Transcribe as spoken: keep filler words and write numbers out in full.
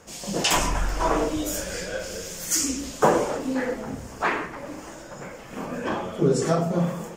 So, das Kaffee.